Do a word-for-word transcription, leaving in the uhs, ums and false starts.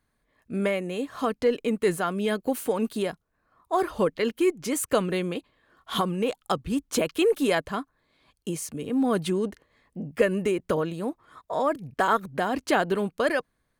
میں نے ہوٹل انتظامیہ کو فون کیا اور ہوٹل کے جس کمرے میں ہم نے ابھی چیک ان کیا تھا اس میں موجود گندے تولیوں اور داغدار چادروں پر